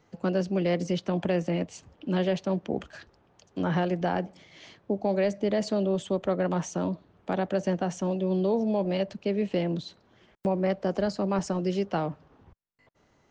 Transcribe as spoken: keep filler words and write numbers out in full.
quando as mulheres estão presentes na gestão pública. Na realidade, o Congresso direcionou sua programação para a apresentação de um novo momento que vivemos, o momento da transformação digital.